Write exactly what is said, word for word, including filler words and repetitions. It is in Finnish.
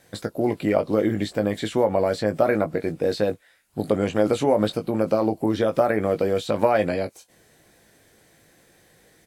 sitä kulkijaa tulee yhdistäneeksi suomalaiseen tarinaperinteeseen, mutta myös meiltä Suomesta tunnetaan lukuisia tarinoita, joissa vainajat